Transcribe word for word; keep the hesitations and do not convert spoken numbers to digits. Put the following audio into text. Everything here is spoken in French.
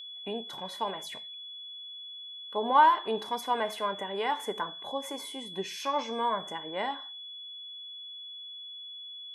une transformation. Pour moi, une transformation intérieure, c'est un processus de changement intérieur